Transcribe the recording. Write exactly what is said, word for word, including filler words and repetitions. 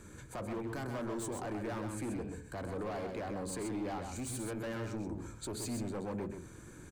Fabio Carvalho sont arrivés en file. Carvalho a été annoncé il y a juste vingt et un jours. Sauf si nous avons des